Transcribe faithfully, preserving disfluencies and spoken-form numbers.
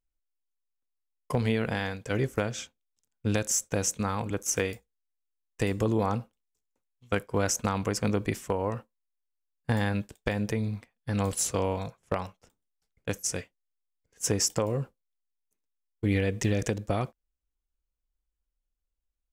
Come here and refresh. Let's test now. Let's say table one. Request number is going to be four, and pending and also front. Let's say, let's say store. We redirected back.